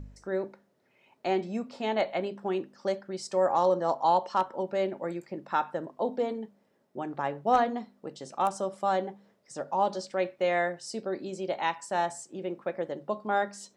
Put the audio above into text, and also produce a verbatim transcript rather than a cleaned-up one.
group, and you can at any point click restore all and they'll all pop open, or you can pop them open one by one, which is also fun because they're all just right there, super easy to access, even quicker than bookmarks.